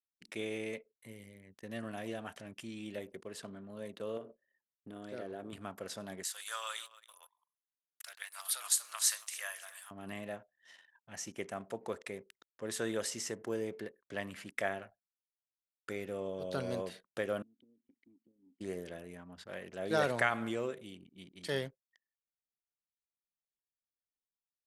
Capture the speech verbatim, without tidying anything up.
que, eh, tener una vida más tranquila y que por eso me mudé y todo, no era Claro. la misma persona que soy hoy, o tal vez no no se no sentía de la misma manera. Así que tampoco es que por eso digo, sí se puede pla planificar, pero Totalmente. pero no piedra, digamos, eh, la vida es Claro. cambio y y y Sí.